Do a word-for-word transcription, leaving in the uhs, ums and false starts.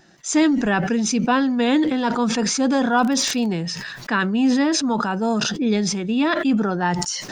S'empra principalment en la confecció de robes fines, camises, mocadors, llenceria i brodats.